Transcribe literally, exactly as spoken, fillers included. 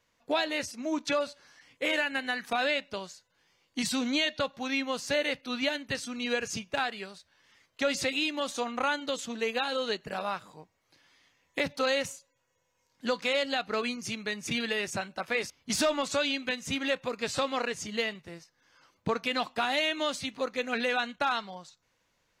cuales muchos eran analfabetos y sus nietos pudimos ser estudiantes universitarios que hoy seguimos honrando su legado de trabajo. Esto es lo que es la provincia invencible de Santa Fe. Y somos hoy invencibles porque somos resilientes, porque nos caemos y porque nos levantamos.